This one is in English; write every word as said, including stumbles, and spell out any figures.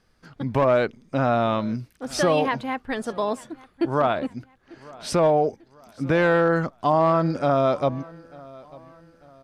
But um, well, still, so you have to have principles. Right. So they're on uh, a